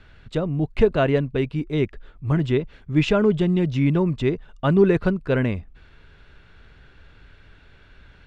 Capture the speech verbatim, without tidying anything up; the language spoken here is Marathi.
च्या मुख्य कार्यांपैकी एक म्हणजे विषाणूजन्य जीनोमचे अनुलेखन करणे.